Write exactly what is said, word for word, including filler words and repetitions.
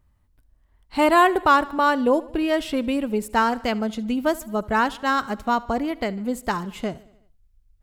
Herald પાર્કમાં લોકપ્રિય શિબિર વિસ્તાર તેમજ દિવસ વપરાશના અથવા પર્યટન વિસ્તાર છે.